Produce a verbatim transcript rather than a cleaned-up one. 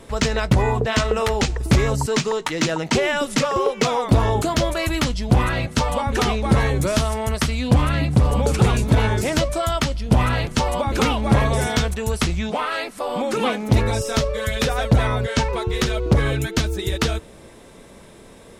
But then I go down low. It feels so good, you're yelling, Kels, go, go, go. Come on, baby, would you whine for me? Girl, I wanna see you whine for me. In the club, would you whine for me? All I wanna do is see you whine for me. Pick us up, girl, it's a round girl. Pack it up, girl, make us see you just